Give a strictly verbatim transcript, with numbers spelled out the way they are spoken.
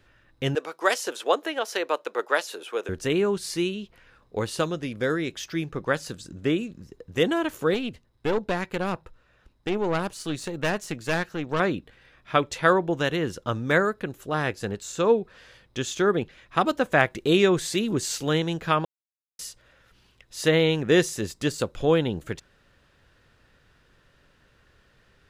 And the progressives, one thing I'll say about the progressives, whether it's A O C or some of the very extreme progressives, they, they're not afraid. They'll back it up. They will absolutely say, that's exactly right. How terrible that is. American flags, and it's so disturbing. How about the fact A O C was slamming Kamala Harris, saying this is disappointing for...